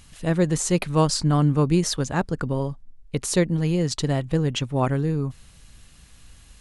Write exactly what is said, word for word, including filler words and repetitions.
If ever the sic vos non vobis was applicable, it certainly is to that village of Waterloo.